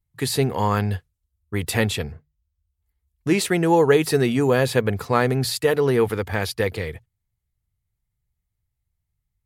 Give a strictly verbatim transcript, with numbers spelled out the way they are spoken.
Focusing on retention. Lease renewal rates in the U S have been climbing steadily over the past decade.